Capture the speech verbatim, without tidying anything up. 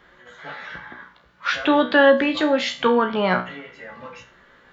что ты обиделась что ли